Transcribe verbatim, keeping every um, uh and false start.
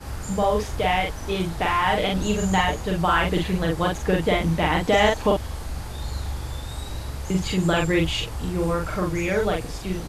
most debt is bad, and even that divide between like what's good debt and bad debt is to leverage your career like a student.